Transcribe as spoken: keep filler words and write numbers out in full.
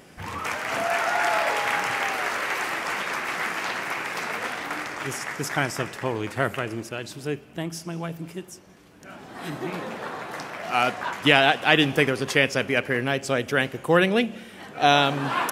This, this kind of stuff totally terrifies me, so I just want to say thanks to my wife and kids. uh, yeah, I, I didn't think there was a chance I'd be up here tonight, so I drank accordingly. Um,